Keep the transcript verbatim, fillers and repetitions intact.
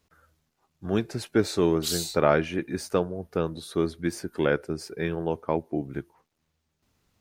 Muitas pessoas em traje estão montando suas bicicletas em um local público.